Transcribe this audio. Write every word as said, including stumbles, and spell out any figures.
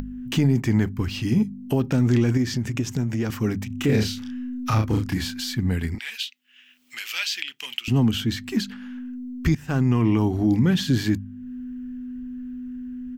Εκείνη την εποχή, όταν δηλαδή οι συνθήκες ήταν διαφορετικές από τις σημερινές, με βάση λοιπόν τους νόμους φυσικής, πιθανολογούμε, συζητούμε